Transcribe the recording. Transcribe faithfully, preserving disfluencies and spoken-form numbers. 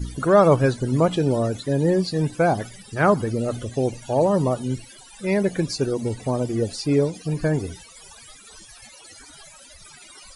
The grotto has been much enlarged and is, in fact, now big enough to hold all our mutton and a considerable quantity of seal and penguin.